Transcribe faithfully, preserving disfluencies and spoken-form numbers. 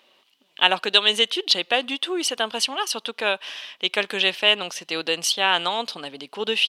Alors que dans mes études, j'avais pas du tout eu cette impression-là, surtout que l'école que j'ai faite, donc c'était Audencia à Nantes, on avait des cours de